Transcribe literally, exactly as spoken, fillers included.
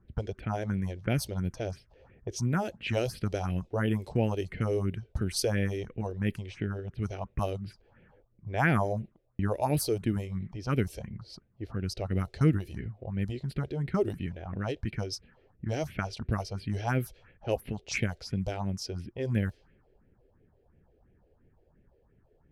spent the time and the investment in the test, it's not just about writing quality code per se or making sure it's without bugs. Now you're also doing these other things. You've heard us talk about code review. Well, maybe you can start doing code review now, right? Because you have faster process, you have helpful checks and balances in there.